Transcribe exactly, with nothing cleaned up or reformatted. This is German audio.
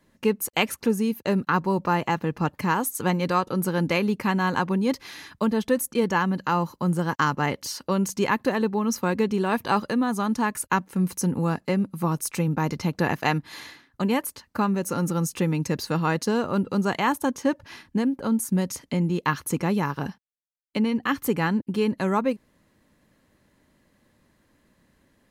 gibt's exklusiv im Abo bei Apple Podcasts. Wenn ihr dort unseren Daily-Kanal abonniert, unterstützt ihr damit auch unsere Arbeit. Und die aktuelle Bonusfolge, die läuft auch immer sonntags ab fünfzehn Uhr im Wordstream bei Detektor F M. Und jetzt kommen wir zu unseren Streaming-Tipps für heute. Und unser erster Tipp nimmt uns mit in die achtziger Jahre. In den achtzigern gehen Aerobic